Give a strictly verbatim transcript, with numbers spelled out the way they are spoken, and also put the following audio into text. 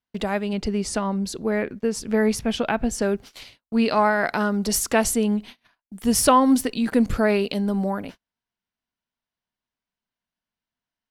diving into these Psalms, where this very special episode, we are um, discussing the Psalms that you can pray in the morning.